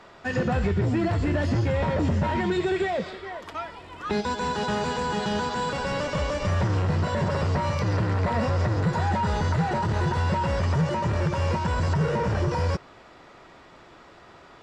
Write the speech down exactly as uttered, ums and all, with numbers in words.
सिराज सिराज के आगे मिल करके